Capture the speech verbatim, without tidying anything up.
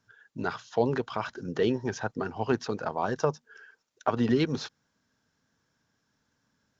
nach vorn gebracht im Denken, es hat meinen Horizont erweitert, aber die Lebens